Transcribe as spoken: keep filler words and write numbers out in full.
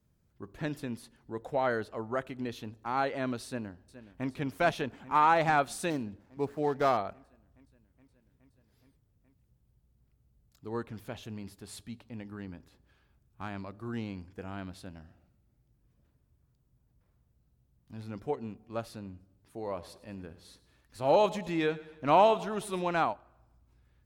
Repentance requires a recognition, I am a sinner, and confession, I have sinned before God. The word confession means to speak in agreement. I am agreeing that I am a sinner. There's an important lesson for us in this. Because all of Judea and all of Jerusalem went out.